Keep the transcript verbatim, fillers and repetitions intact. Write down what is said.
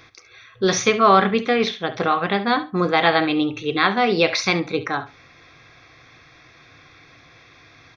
La seva òrbita és retrògrada, moderadament inclinada i excèntrica.